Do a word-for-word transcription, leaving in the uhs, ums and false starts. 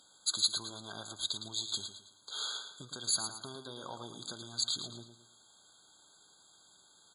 združenja evropske muzike. Interesantno je da je ovaj italijanski umetnik